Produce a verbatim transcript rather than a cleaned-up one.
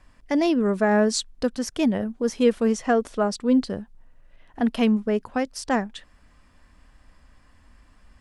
A neighbour of ours, Doctor Skinner, was here for his health last winter, and came away quite stout.